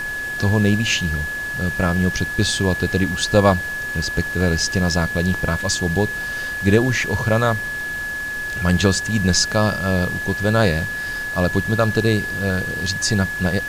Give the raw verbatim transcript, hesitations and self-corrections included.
toho nejvyššího právního předpisu, a to je tedy ústava, respektive Listina základních práv a svobod, kde už ochrana manželství dneska ukotvena je, ale pojďme tam tedy říci na, na